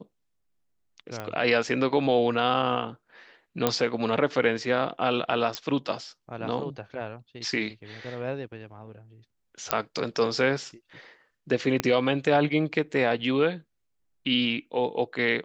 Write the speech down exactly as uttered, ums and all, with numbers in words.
Es co- claro, ahí haciendo como una, no sé, como una referencia al- a, las frutas, a las ¿no? frutas, claro, sí, sí, sí, Sí, que viene todo verde y después ya madura, sí, exacto. Entonces, sí, sí, definitivamente alguien que te ayude y o, o que